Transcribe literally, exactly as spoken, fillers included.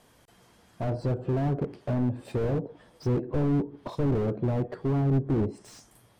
As the flag unfurled, they all hollered like wild beasts.